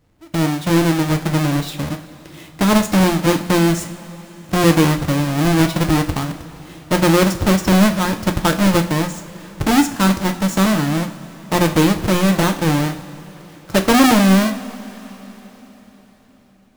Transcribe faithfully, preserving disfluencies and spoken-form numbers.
and join in the work of the ministry. God is doing great things in the Bay Area, and we want you to be a part. If the Lord has placed on your heart to partner with us, please contact us online at a bay prayer dot org. Click on the menu